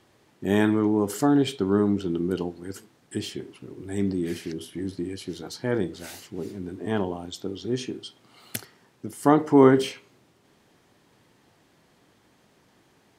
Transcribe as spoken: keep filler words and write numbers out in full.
And we will furnish the rooms in the middle with issues. We'll name the issues, use the issues as headings actually, and then analyze those issues. The front porch